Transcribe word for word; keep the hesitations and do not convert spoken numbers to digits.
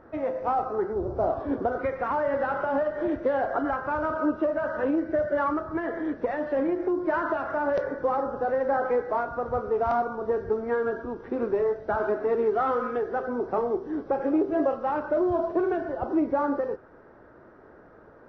ये खास नहीं होता, बल्कि कहा यह जाता है कि अल्लाह ताला पूछेगा शहीद से क़यामत में कि शहीद तू क्या चाहता है, तो अर्ज करेगा कि पाक परवरदिगार मुझे दुनिया में तू फिर दे ताकि तेरी राह में जख्म खाऊं, तकलीफें बर्दाश्त करूं और फिर मैं अपनी जान तेरे